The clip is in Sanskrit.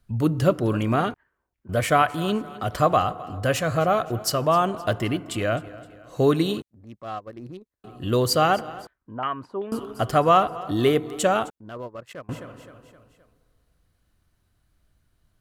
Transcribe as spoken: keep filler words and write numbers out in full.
बुद्धपूर्णिमा, दशाईन् अथवा दशहरा उत्सवान् अतिरिच्य होली, दीपावलिः, लोसार्, नाम्सूङ्ग् अथवा लेप्चा नववर्षम्